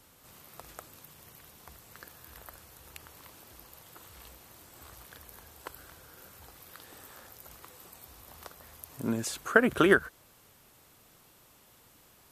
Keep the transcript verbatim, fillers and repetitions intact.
And it's pretty clear.